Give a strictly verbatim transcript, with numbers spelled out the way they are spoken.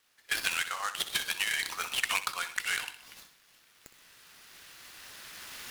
is in regards to the New England Trunk Line Trail.